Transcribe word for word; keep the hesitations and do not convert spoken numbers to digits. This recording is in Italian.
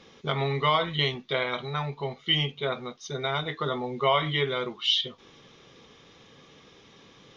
La Mongolia Interna ha un confine internazionale con la Mongolia e la Russia.